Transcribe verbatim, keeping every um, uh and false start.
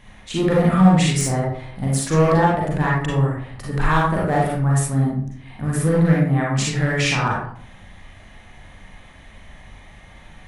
She had been at home, she said, and had strolled out at the back door to the path that led from West Lynn, and was lingering there when she heard a shot.